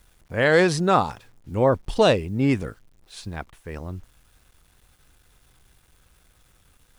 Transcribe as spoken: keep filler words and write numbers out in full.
"There is not, nor play neither," snapped Phelan.